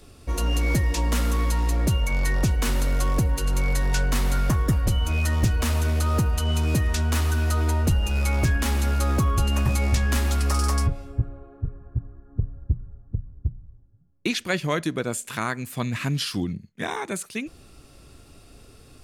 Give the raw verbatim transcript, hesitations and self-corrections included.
Ich spreche heute über das Tragen von Handschuhen. Ja, das klingt